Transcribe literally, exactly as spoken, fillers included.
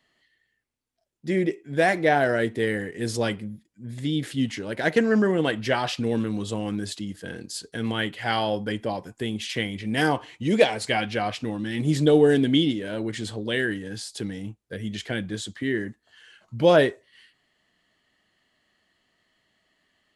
Dude, that guy right there is like the future. Like I can remember when like Josh Norman was on this defense and like how they thought that things change. And now you guys got Josh Norman and he's nowhere in the media, which is hilarious to me that he just kind of disappeared. But